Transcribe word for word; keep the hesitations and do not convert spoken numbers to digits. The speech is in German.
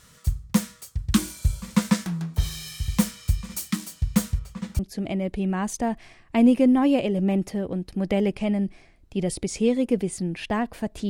Zum N L P Master einige neue Elemente und Modelle kennen, die das bisherige Wissen stark vertiefen.